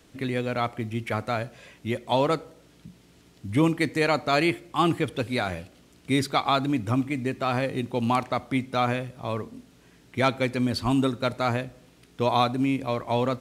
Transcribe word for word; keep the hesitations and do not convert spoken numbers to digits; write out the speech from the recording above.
के लिए अगर आपकी जी चाहता है, ये औरत जून की तेरह तारीख अनखिफ्त किया है कि इसका आदमी धमकी देता है, इनको मारता पीटता है और क्या कहते हैं मिसहैंडल करता है, तो आदमी और औरत